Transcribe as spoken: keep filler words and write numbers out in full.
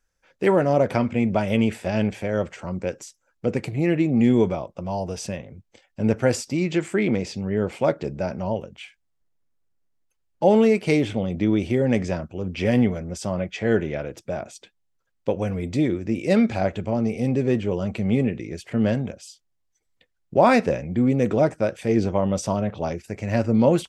They were not accompanied by any fanfare of trumpets, but the community knew about them all the same, and the prestige of Freemasonry reflected that knowledge. Only occasionally do we hear an example of genuine Masonic charity at its best, but when we do, the impact upon the individual and community is tremendous. Why then do we neglect that phase of our Masonic life that can have the most